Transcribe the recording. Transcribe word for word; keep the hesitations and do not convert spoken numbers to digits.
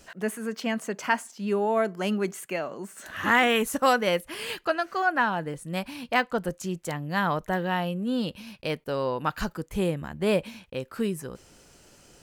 This is a chance to test your language skills. はい、そうです。このコーナーはですね、やっことちーちゃんがお互いに、えっと、まあ、各テーマで、えー、クイズを